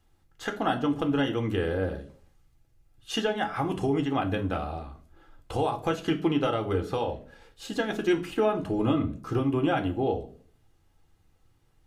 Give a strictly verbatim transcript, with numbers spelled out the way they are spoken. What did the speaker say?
채권 안정펀드나 이런 게 시장에 아무 도움이 지금 안 된다, 더 악화시킬 뿐이다라고 해서 시장에서 지금 필요한 돈은 그런 돈이 아니고